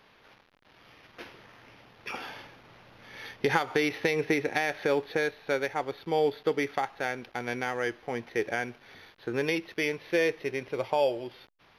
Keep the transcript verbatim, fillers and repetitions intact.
You have these things, these air filters, so they have a small stubby fat end and a narrow pointed end. So they need to be inserted into the holes